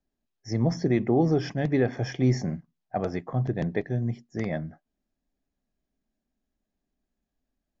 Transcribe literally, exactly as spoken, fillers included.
Sie musste die Dose schnell wieder verschließen, aber sie konnte den Deckel nicht sehen.